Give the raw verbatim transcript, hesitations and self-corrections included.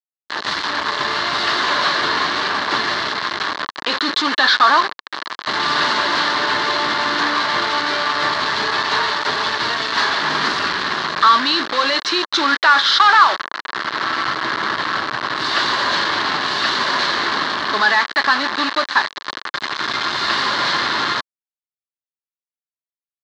একটু চুলটা সরাও। আমি বলেছি চুলটা সরাও। তোমার একটা কানের দুল কোথায়?